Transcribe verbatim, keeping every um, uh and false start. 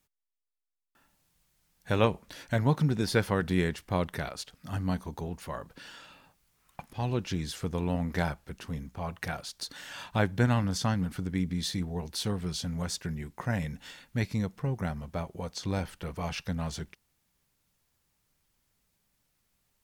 Hello, and welcome to this F R D H podcast. I'm Michael Goldfarb. Apologies for the long gap between podcasts. I've been on assignment for the B B C World Service in Western Ukraine, making a program about what's left of Ashkenazic